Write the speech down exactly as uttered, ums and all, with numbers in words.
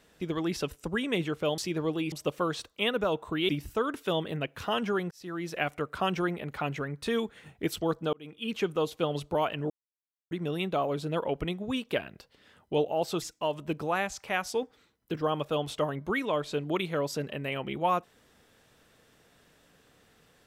see the release of three major films, see the release of the first Annabelle Creation, the third film in the Conjuring series after Conjuring and Conjuring two. It's worth noting each of those films brought in thirty million dollars in their opening weekend. We'll also of The Glass Castle, the drama film starring Brie Larson, Woody Harrelson, and Naomi Watts.